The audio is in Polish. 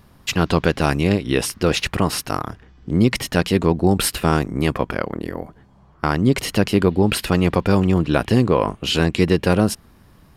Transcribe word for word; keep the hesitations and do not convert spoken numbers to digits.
Na to pytanie jest dość prosta. Nikt takiego głupstwa nie popełnił. A nikt takiego głupstwa nie popełnił dlatego, że kiedy teraz